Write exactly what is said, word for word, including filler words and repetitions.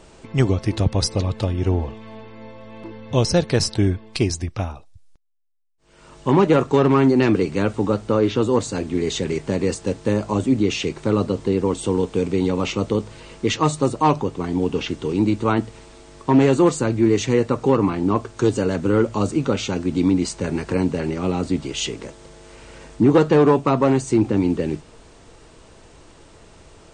Nyugati tapasztalatairól. A szerkesztő Kézdi Pál. A magyar kormány nemrég elfogadta és az országgyűlés elé terjesztette az ügyészség feladatairól szóló törvényjavaslatot és azt az alkotmánymódosító indítványt, amely az országgyűlés helyett a kormánynak közelebbről az igazságügyi miniszternek rendelni alá az ügyészséget. Nyugat-Európában ez szinte mindenütt